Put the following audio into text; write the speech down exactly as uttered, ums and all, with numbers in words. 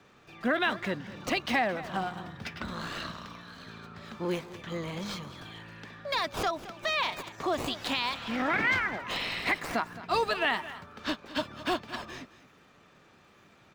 Grimalkin, take care of her. With pleasure. Not so fast, pussycat. Hexa, over there.